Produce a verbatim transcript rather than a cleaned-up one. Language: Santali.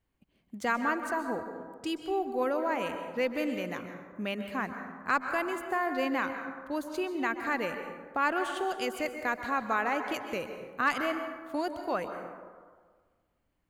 ᱡᱟᱢᱟᱱ ᱥᱟᱦᱚ ᱴᱤᱯᱩ ᱜᱚᱲᱚᱣᱟᱭᱮ ᱨᱮᱵᱮᱱ ᱞᱮᱱᱟ, ᱢᱮᱱᱠᱷᱟᱱ ᱟᱯᱷᱜᱟᱱᱤᱥᱛᱟᱱ ᱨᱮᱱᱟᱜ ᱯᱚᱪᱷᱤᱢ ᱱᱟᱠᱷᱟᱨᱮ ᱯᱟᱨᱚᱥᱥᱚ ᱮᱥᱮᱫ ᱠᱟᱛᱷᱟ ᱵᱟᱰᱟᱭ ᱠᱮᱫᱛᱮ ᱟᱡᱨᱮᱱ ᱯᱷᱟᱹᱫ ᱠᱚᱭ